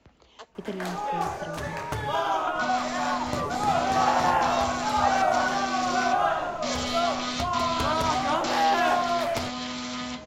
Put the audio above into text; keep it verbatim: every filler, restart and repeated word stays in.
Итальянская эстрада.